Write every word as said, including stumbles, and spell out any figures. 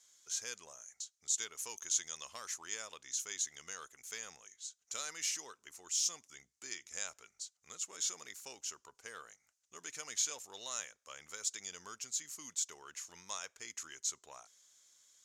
headlines instead of focusing on the harsh realities facing American families. Time is short before something big happens, and that's why so many folks are preparing. They're becoming self-reliant by investing in emergency food storage from My Patriot Supply.